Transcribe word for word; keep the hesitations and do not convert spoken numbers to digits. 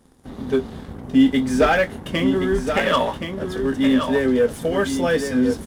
The the exotic kangaroo the exotic tail. Kangaroo That's what we're tail. eating today. We have four slices.